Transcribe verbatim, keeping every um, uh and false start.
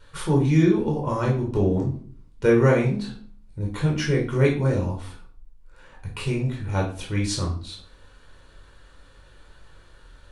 Before you or I were born, there reigned, in a country a great way off, a king who had three sons.